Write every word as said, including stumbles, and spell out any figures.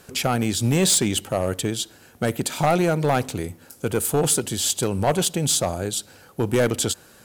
Chinese near-seas priorities make it highly unlikely that a force that is still modest in size will be able to